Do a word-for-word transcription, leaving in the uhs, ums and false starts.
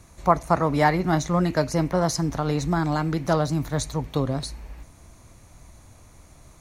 Port ferroviari no és l'únic exemple de centralisme en l'àmbit de les infraestructures.